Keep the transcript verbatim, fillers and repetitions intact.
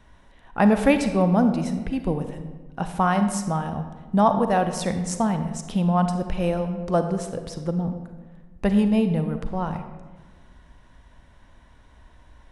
I'm afraid to go among decent people with it." A fine smile, not without a certain slyness, came onto the pale, bloodless lips of the monk, but he made no reply.